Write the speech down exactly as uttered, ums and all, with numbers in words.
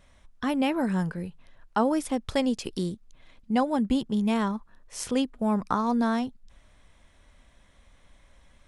I never hungry. Always had plenty to eat. No one beat me now. Sleep warm all night.